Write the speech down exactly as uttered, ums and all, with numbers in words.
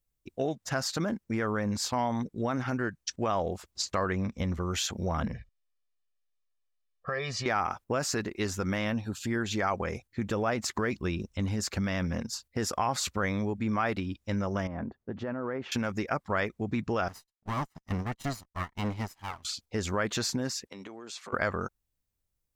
the Old Testament. We are in Psalm one hundred twelve, starting in verse one. Praise Yah. Blessed is the man who fears Yahweh, who delights greatly in his commandments. His offspring will be mighty in the land. The generation of the upright will be blessed. Wealth and riches are in his house. His righteousness endures forever.